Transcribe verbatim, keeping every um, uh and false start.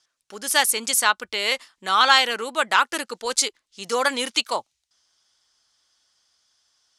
புதுசா செஞ்சு சாப்பிட்டு நாலாயிரம் ரூபாய் டாக்டருக்கு போச்சு. இதோட நிறுத்திக்கோ.